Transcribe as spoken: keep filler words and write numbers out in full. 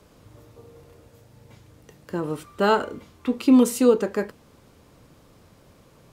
Така, в та... Тук има сила, така.